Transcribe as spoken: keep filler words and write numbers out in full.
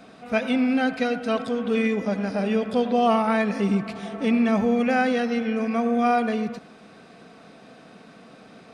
فإنك تقضي ولا يقضى عليك، إنه لا يذل من واليت